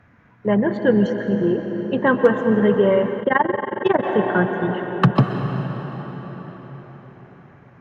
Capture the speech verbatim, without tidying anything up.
La Nostomus striée est un poisson grégaire calme et assez craintif.